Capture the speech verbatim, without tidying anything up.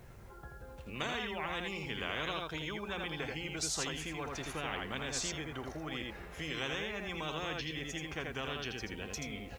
ما يعانيه العراقيون من لهيب الصيف وارتفاع مناسيب الدخول في غليان مراجل تلك الدرجة التي